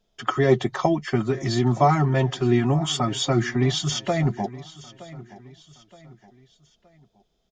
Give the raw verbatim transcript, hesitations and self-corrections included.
to create a culture that is environmentally and also socially sustainable.